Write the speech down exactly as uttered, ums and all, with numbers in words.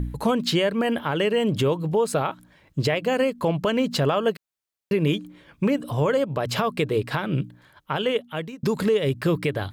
ᱡᱚᱠᱷᱚᱱ ᱪᱮᱭᱟᱨᱢᱮᱱ ᱟᱞᱮᱨᱮᱱ ᱡᱚᱜ ᱵᱚᱥᱼᱟᱜ ᱡᱟᱭᱜᱟ ᱨᱮ ᱠᱳᱢᱯᱟᱱᱤ ᱪᱟᱞᱟᱣ ᱞᱟᱹᱜᱤᱫ ᱨᱤᱱᱤᱡ ᱢᱤᱫ ᱦᱚᱲᱮ ᱵᱟᱪᱷᱟᱣ ᱠᱮᱫᱮ ᱠᱷᱟᱱ ᱟᱞᱮ ᱟᱹᱰᱤ ᱫᱩᱠ ᱞᱮ ᱟᱹᱭᱠᱟᱹᱣ ᱠᱮᱫᱟ ᱾